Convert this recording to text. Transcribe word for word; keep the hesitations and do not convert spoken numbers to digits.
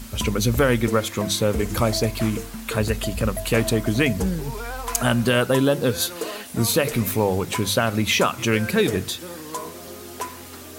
restaurant. It's a very good restaurant serving kaiseki, kaiseki kind of Kyoto cuisine. Mm. And uh, they lent us the second floor, which was sadly shut during COVID.